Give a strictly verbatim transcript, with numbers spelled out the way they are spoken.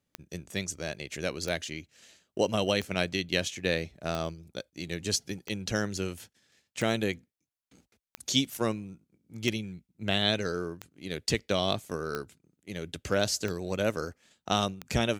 and things of that nature. That was actually what my wife and I did yesterday. Um, you know, just in, in terms of trying to keep from getting mad or, you know, ticked off or, you know, depressed or whatever. Um, kind of